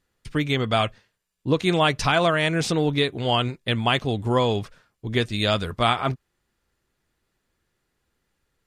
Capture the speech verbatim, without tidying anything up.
pregame about looking like Tyler Anderson will get one and Michael Grove will get the other. But I'm